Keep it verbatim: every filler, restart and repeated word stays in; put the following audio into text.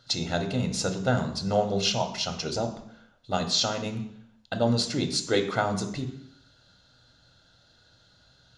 Tea had again settled down to normal shop shutters up, lights shining, and on the streets great crowds of people.